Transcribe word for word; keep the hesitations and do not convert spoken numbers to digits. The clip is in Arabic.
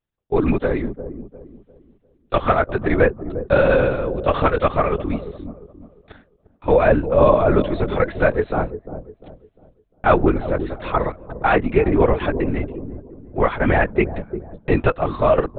والمدرب تأخر على التدريبات، آه وتأخر اتأخر على الأتوبيس. هو قال اه قال له الأتوبيس هيتحرك الساعة تسعة. أول ما الساعة تسعة اتحرك عادي جري ورا لحد النادي وراح رامي على الدكة. أنت اتأخرت